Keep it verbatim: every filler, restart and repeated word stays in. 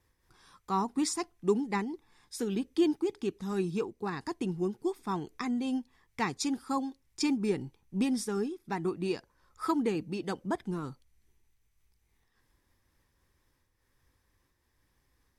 Có quyết sách đúng đắn, xử lý kiên quyết kịp thời hiệu quả các tình huống quốc phòng, an ninh, cả trên không, trên biển, biên giới và nội địa, không để bị động bất ngờ.